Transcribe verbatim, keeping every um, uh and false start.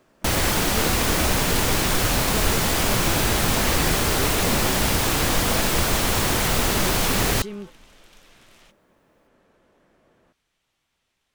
Jim